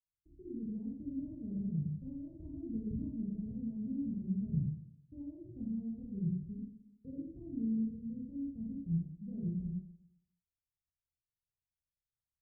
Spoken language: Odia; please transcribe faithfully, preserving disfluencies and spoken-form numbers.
ଜିଲ୍ଲା କିମ୍ବା ବଜାର ପ୍ରାୟତଃ ଦେଢ଼ ହଜାର ମହିଳାମାନଙ୍କର ସ୍ୱୟଂ ସହାୟକ ଗୋଷ୍ଠୀ ଓଡ଼ିଶା ମିଲେଟ୍ ମିଶନ ସହିତ ଜଡ଼ିତ।